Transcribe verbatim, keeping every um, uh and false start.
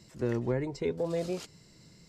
The wedding table, maybe?